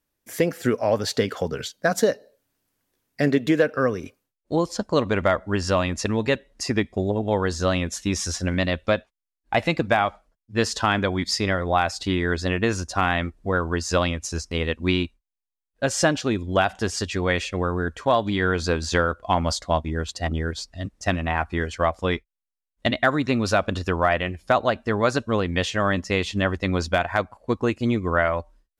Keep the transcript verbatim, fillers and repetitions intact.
think through all the stakeholders. That's it. And to do that early. Well, let's talk a little bit about resilience, and we'll get to the global resilience thesis in a minute. But I think about this time that we've seen over the last two years, and it is a time where resilience is needed. We essentially left a situation where we were twelve years of ZIRP, almost twelve years, ten years, and ten and a half years roughly. And everything was up and to the right. And it felt like there wasn't really mission orientation. Everything was about how quickly can you grow?